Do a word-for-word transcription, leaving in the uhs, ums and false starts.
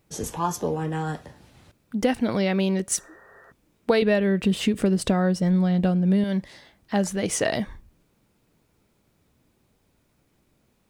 this is possible, why not? Definitely. I mean, it's way better to shoot for the stars and land on the moon, as they say.